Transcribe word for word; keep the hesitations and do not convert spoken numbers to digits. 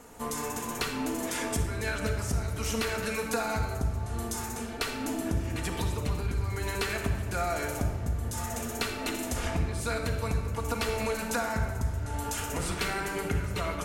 Тебя нежно касаюсь, душа медленно так, и тепло, что подарила, меня не покидает. Не с этой планеты, потому мы летаем. Мы за гранями перестали.